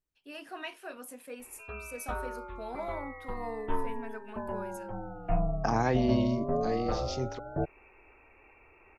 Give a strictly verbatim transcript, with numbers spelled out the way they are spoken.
E aí, como é que foi? Você fez, você só fez o ponto ou fez mais alguma coisa? Aí, aí a gente entrou